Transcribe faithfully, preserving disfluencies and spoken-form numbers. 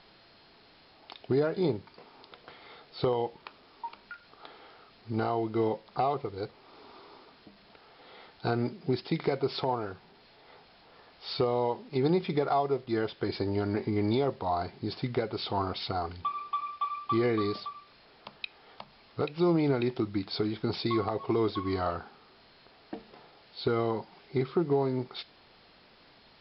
we are in. So now we go out of it, and we still got the sonar. So even if you get out of the airspace and you're, you're nearby, you still get the sonar sounding. Here it is. Let's zoom in a little bit so you can see how close we are. So if we're going